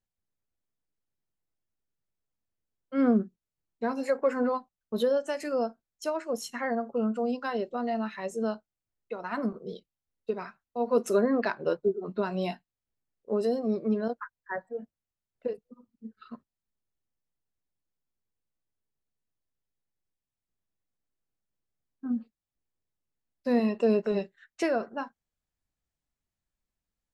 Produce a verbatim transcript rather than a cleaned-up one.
嗯，然后在这过程中，我觉得在这个教授其他人的过程中，应该也锻炼了孩子的表达能力，对吧？包括责任感的这种锻炼。我觉得你你们把孩子对，好，嗯，对对对，这个那